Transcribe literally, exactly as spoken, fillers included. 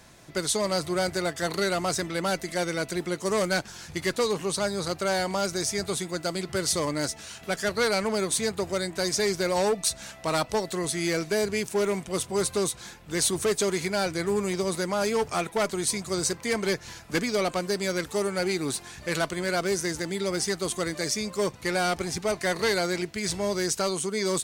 personas durante la carrera más emblemática de la Triple Corona y que todos los años atrae a más de ciento cincuenta mil personas. La carrera número ciento cuarenta y seis del Oaks para Potros y el Derby fueron pospuestos de su fecha original del uno y dos de mayo al cuatro y cinco de septiembre debido a la pandemia del coronavirus. Es la primera vez desde mil novecientos cuarenta y cinco que la principal carrera del hipismo de Estados Unidos